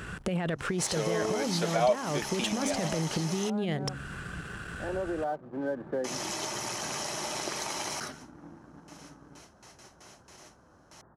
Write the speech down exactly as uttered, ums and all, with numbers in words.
They had a priest of their own, no doubt, which must have been convenient. I know the license and registration.